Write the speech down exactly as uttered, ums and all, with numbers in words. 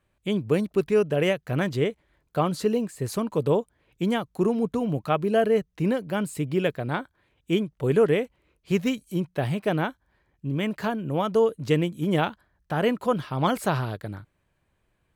ᱤᱧ ᱵᱟᱹᱧ ᱯᱟᱹᱛᱭᱟᱹᱣ ᱫᱟᱲᱮᱭᱟᱜ ᱠᱟᱱᱟ ᱡᱮ ᱠᱟᱣᱩᱱᱥᱮᱞᱤᱝ ᱥᱮᱥᱚᱱ ᱠᱚᱫᱚ ᱤᱧᱟᱹᱜ ᱠᱩᱨᱩᱢᱩᱴᱩ ᱢᱩᱠᱟᱹᱵᱤᱞᱟᱹ ᱨᱮ ᱛᱤᱱᱟᱹᱜ ᱜᱟᱱ ᱥᱤᱜᱤᱞ ᱟᱠᱟᱱᱟ ᱾ ᱤᱧ ᱯᱳᱭᱞᱳᱨᱮ ᱦᱤᱸᱫᱤᱡ ᱤᱧ ᱛᱟᱦᱮᱸ ᱠᱟᱱᱟ, ᱢᱮᱱᱠᱷᱟᱱ ᱱᱚᱶᱟ ᱫᱚ ᱡᱟᱹᱱᱤᱡ ᱤᱧᱟᱹᱜ ᱛᱟᱨᱮᱱ ᱠᱷᱚᱱ ᱦᱟᱢᱟᱞ ᱥᱟᱦᱟ ᱟᱠᱟᱱᱟ ᱾